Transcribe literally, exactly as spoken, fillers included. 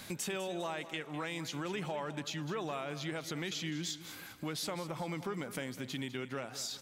until like it rains really hard that you realize you have some issues with some of the home improvement things that you need to address.